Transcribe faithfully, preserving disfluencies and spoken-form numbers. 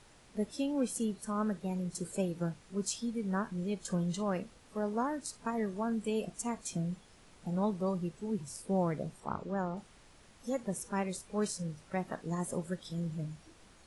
The king received Tom again into favor, which he did not live to enjoy, for a large spider one day attacked him, and although he drew his sword and fought well, yet the spider's poisonous breath at last overcame him.